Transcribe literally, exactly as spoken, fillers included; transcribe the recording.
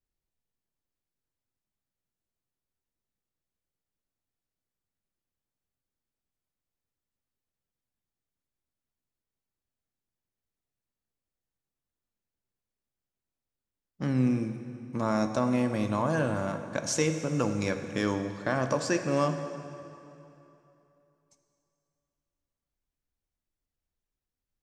Ừm, mà tao nghe mày nói là cả sếp lẫn đồng nghiệp đều khá là toxic đúng không?